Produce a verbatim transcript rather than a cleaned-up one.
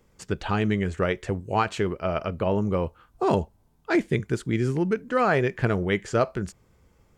the timing is right to watch a, a golem go, oh, I think this weed is a little bit dry. And it kind of wakes up and